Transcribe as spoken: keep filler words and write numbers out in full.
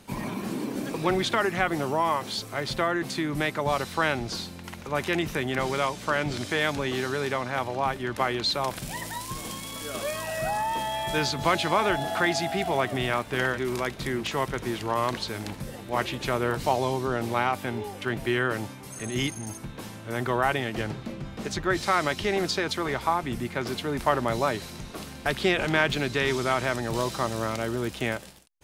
When we started having the romps, I started to make a lot of friends. Like anything, you know, without friends and family, you really don't have a lot. You're by yourself. There's a bunch of other crazy people like me out there who like to show up at these romps and watch each other fall over and laugh and drink beer and, and eat and, and then go riding again. It's a great time. I can't even say it's really a hobby because it's really part of my life. I can't imagine a day without having a Rokon around. I really can't.